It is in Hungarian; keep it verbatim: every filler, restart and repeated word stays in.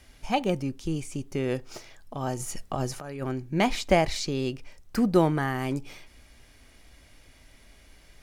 hegedűkészítő az, az vajon mesterség, tudomány,